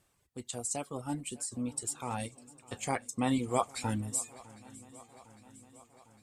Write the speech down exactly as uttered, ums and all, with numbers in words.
which are several hundreds of meters high, attract many rock climbers.